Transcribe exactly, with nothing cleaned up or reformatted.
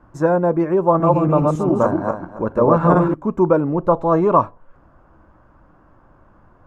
زان بعظمه منصوبا وتوهم الكتب المتطايرة